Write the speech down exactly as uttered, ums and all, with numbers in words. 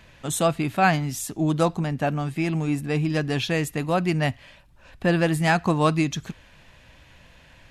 Sophie Fiennes u dokumentarnom filmu iz dve hiljade šeste godine Perverznjakov vodič